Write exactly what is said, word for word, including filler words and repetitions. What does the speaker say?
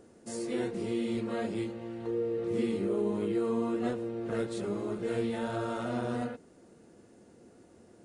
धीमहि धियो यो न प्रचोदयात्।